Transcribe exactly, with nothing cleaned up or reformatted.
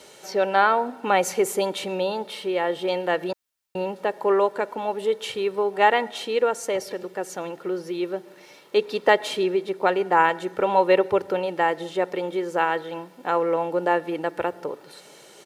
Mais recentemente, a Agenda vinte trinta coloca como objetivo garantir o acesso à educação inclusiva, equitativa e de qualidade, e promover oportunidades de aprendizagem ao longo da vida para todos.